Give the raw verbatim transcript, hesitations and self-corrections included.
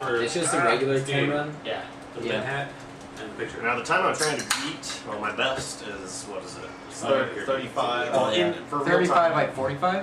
It's just a regular time run? Yeah. The yeah. hat and the picture. Now the time I'm trying to beat, well, my best is, what is it? It's thirty, thirty-five. Oh, in, for thirty-five by forty-five?